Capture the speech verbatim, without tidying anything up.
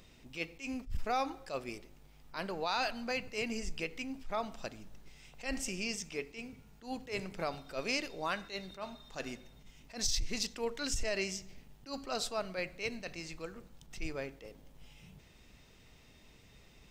getting from Kabir, and one by ten he is getting from Farid. Hence he is getting two ten from Kabir, one ten from Farid. Hence his total share is two plus one by ten, that is equal to three by ten.